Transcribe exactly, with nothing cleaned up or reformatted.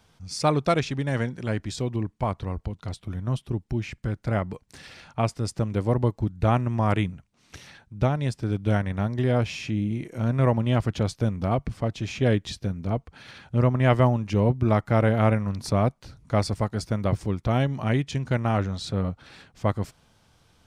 Salutare și bine ai venit la episodul patru al podcastului nostru Puși pe treabă. Astăzi stăm de vorbă cu Dan Marin. Dan este de doi ani în Anglia și în România făcea stand-up, face și aici stand-up. În România avea un job la care a renunțat ca să facă stand-up full-time. Aici încă n-a ajuns să facă